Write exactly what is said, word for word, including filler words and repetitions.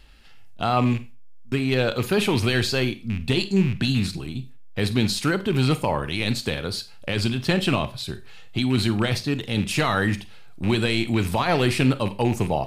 Um, the uh, officials there say Dayton Beasley has been stripped of his authority and status as a detention officer. He was arrested and charged with a with violation of oath of office.